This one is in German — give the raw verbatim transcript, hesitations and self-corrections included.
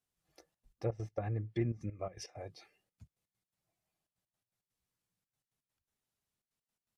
Das ist eine Binsenweisheit.